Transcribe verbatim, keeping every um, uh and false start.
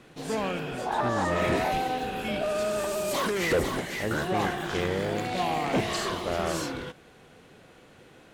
I think here it's about